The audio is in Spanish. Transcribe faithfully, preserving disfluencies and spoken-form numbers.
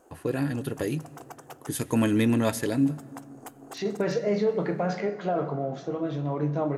afuera, en otro país, quizás como el mismo Nueva Zelanda. Sí, pues ellos, lo que pasa es que, claro, como usted lo mencionó ahorita, hombre,